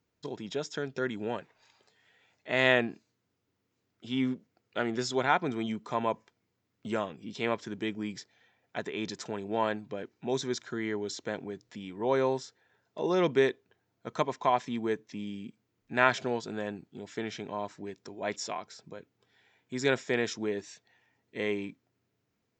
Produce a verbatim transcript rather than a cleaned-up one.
old. He just turned thirty-one. And he, I mean, this is what happens when you come up young. He came up to the big leagues at the age of twenty-one, but most of his career was spent with the Royals, a little bit, a cup of coffee with the Nationals, and then, you know, finishing off with the White Sox. But he's going to finish with a